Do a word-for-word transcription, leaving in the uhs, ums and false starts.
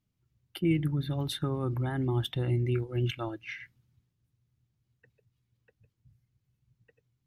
Kidd was also a Grand Master in the Orange Lodge.